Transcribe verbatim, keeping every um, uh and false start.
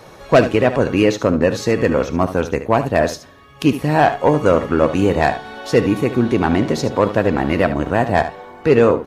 Cualquiera podría esconderse de los mozos de cuadras. Quizá Odor lo viera. Se dice que últimamente se porta de manera muy rara, pero